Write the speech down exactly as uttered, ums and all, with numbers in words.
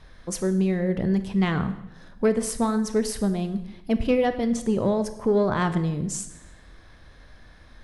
were mirrored in the canal, where the swans were swimming, and peered up into the old, cool avenues.